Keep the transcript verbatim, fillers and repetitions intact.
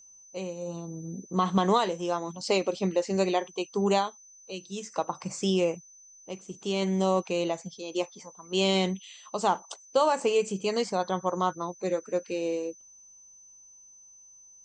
eh, más manuales, digamos. No sé, por ejemplo, siento que la arquitectura X capaz que sigue existiendo, que las ingenierías quizás también. O sea, todo va a seguir existiendo y se va a transformar, ¿no? Pero creo que